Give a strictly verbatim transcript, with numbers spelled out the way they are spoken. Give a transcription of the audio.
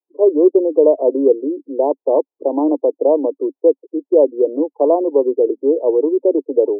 ಯೋಜನೆಗಳ ಅಡಿಯಲ್ಲಿ ಲ್ಯಾಪ್ಟಾಪ್, ಪ್ರಮಾಣಪತ್ರ ಮತ್ತು ಚೆಕ್ ಇತ್ಯಾದಿಯನ್ನು ಫಲಾನುಭವಿಗಳಿಗೆ ಅವರು ವಿತರಿಸಿದರು.